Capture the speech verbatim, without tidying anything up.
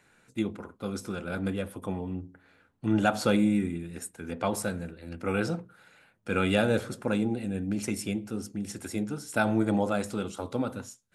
Digo, por todo esto de la Edad Media fue como un, un lapso ahí este, de pausa en el, en el progreso, pero ya después por ahí en, en el mil seiscientos, mil setecientos estaba muy de moda esto de los autómatas.